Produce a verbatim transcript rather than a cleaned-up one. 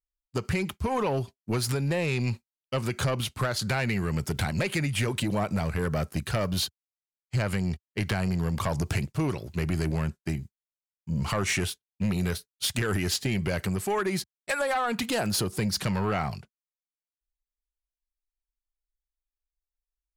The Pink Poodle was the name of the Cubs press dining room at the time. Make any joke you want now here about the Cubs having a dining room called the Pink Poodle. Maybe they weren't the harshest, meanest, scariest team back in the forties, and they aren't again, so things come around.